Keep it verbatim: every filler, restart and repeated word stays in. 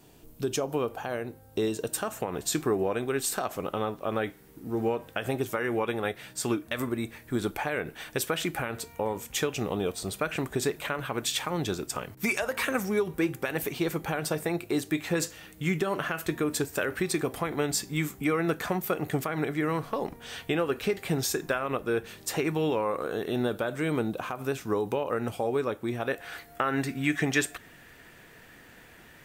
The job of a parent is a tough one. It's super rewarding, but it's tough, and, and, I, and I reward. I think it's very rewarding, and I salute everybody who is a parent, especially parents of children on the autism spectrum, because it can have its challenges at times. The other kind of real big benefit here for parents, I think, is because you don't have to go to therapeutic appointments. You've, you're in the comfort and confinement of your own home. You know, the kid can sit down at the table or in their bedroom and have this robot, or in the hallway like we had it, and you can just